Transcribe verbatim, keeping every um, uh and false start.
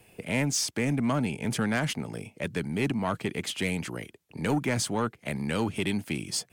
and spend money internationally at the mid-market exchange rate. No guesswork and no hidden fees.